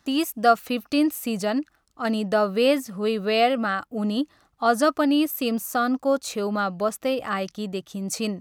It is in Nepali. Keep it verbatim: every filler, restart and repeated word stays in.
तिस द फिफ्टिन्थ सिजन अनि द वेज वी वेयरमा उनी अझ पनि सिम्पसनको छेउमा बस्दै आएकी देखिन्छिन्।